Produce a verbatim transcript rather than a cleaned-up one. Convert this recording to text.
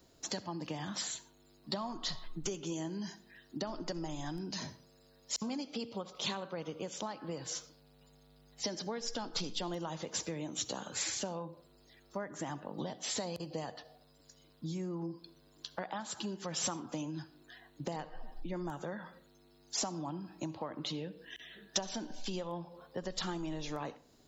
step on the gas. Don't dig in. Don't demand. So many people have calibrated. It's like this. Since words don't teach, only life experience does. So, for example, let's say that you are asking for something that your mother, someone important to you, doesn't feel that the timing is right